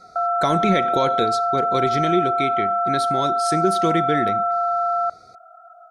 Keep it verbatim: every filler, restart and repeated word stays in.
County headquarters were originally located in a small single-story building.